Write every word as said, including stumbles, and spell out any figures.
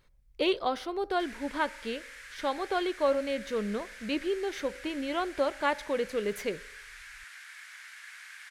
এই অসমতল ভূভাগকে সমতলীকরণের জন্য বিভিন্ন শক্তি নিরন্তর কাজ করে চলেছে।